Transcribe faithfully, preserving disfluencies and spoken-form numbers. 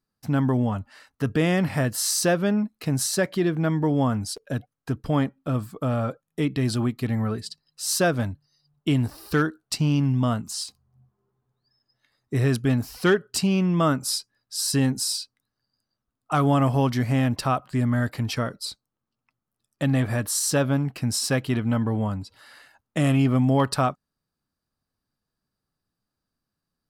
number one. The band had seven consecutive number ones at the point of uh, Eight Days a Week getting released. Seven in thirteen months. It has been thirteen months since I Want to Hold Your Hand topped the American charts. And they've had seven consecutive number ones. And even more top.